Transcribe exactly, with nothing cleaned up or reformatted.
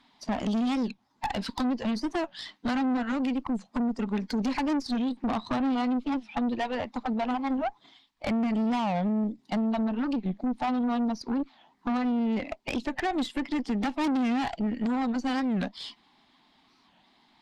اللي هي في قمة أنوثتها لما الراجل يكون في قمة رجولته. ودي حاجة انتشرت مؤخرا يعني فيها الحمد لله بدأت تاخد بالها منها، إن لا إن لما الراجل بيكون فعلا هو المسؤول. هو الفكرة مش فكرة الدفع إن هو مثلا